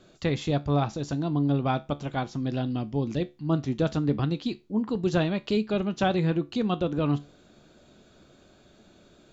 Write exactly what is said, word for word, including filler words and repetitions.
टेसिया पलाससँग मंगलबार पत्रकार सम्मेलनमा बोल्दै मन्त्री डटनले भने कि उनको बुझाइमा केही कर्मचारीहरू के मद्दत गर्न